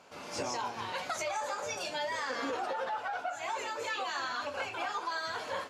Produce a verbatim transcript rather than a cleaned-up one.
小孩，谁要相信你们啊？谁要相信啊？可以不要吗？